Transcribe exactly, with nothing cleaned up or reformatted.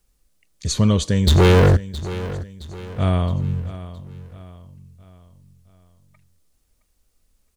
it's one of those things where um,